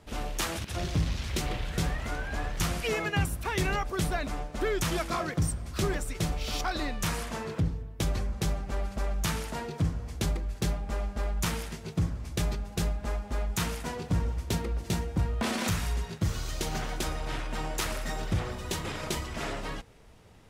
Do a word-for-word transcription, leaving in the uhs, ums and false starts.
Even a style represent D J Garrix, crazy, Shalin.